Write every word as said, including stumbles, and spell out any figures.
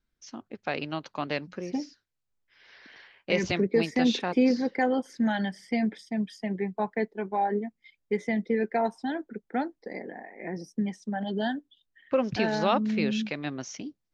Só, epá, e não te condeno por Sim. isso. É, é sempre porque muito eu sempre chato. tive aquela semana, sempre, sempre, sempre, em qualquer trabalho, eu sempre tive aquela semana, porque pronto, era, eu já tinha semana de anos. Por motivos um, óbvios, que é mesmo assim.